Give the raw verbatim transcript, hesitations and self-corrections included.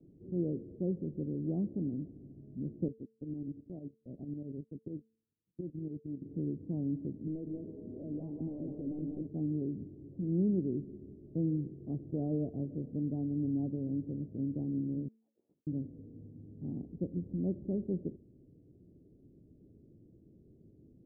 create places that are welcoming. In this case, it's the men's club, but I know there's a big, big movement to trying to make it a lot more of a nice-friendly community in Australia, as has been done in the Netherlands and has been done in the United uh, that we can make places that